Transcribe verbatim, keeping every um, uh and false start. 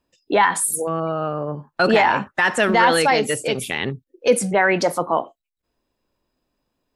Yes. Whoa. Okay. Yeah. That's a That's really good distinction. It's, it's very difficult.